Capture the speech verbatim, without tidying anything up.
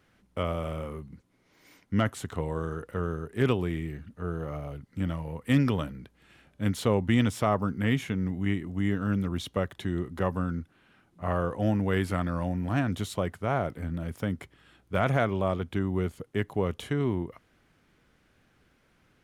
uh, Mexico or, or Italy or, uh, you know, England. And so being a sovereign nation, we, we earn the respect to govern our own ways on our own land, just like that. And I think that had a lot to do with I C W A too.